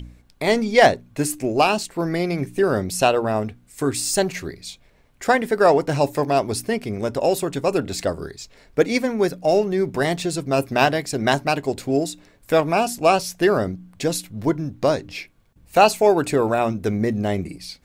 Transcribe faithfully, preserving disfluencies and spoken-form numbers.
And yet, this last remaining theorem sat around for centuries. Trying to figure out what the hell Fermat was thinking led to all sorts of other discoveries. But even with all new branches of mathematics and mathematical tools, Fermat's last theorem just wouldn't budge. Fast forward to around the mid nineties.